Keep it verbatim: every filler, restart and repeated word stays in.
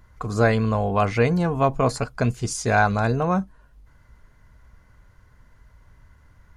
к взаимному уважению в вопросах конфессионального